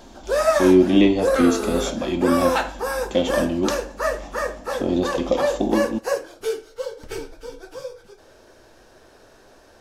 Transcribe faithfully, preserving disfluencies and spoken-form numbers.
So you really have to use cash, but you don't have cash on you. So you just take out a phone.